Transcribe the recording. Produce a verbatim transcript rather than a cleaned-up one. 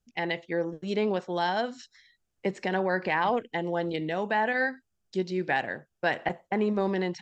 And if you're leading with love, it's going to work out. And when you know better, you do better. But at any moment in